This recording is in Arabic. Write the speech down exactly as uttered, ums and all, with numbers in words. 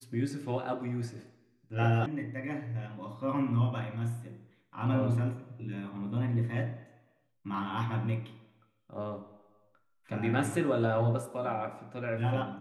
اسمه يوسف، هو ابو يوسف. لا لا، اتجه مؤخرا ان هو بقى يمثل. عمل اه. مسلسل رمضان اللي فات مع احمد مكي. اه. ف كان بيمثل ولا هو بس طالع في طالع لا في لا،